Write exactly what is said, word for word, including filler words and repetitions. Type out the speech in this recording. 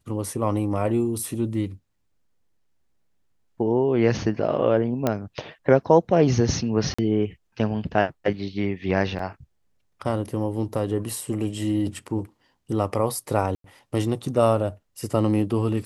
Pro, sei lá, o Neymar e os filhos dele. Pô, ia ser da hora, hein, mano? Pra qual país assim você tem vontade de viajar? Cara, eu tenho uma vontade absurda de, tipo, ir lá pra Austrália. Imagina que da hora você tá no meio do rolê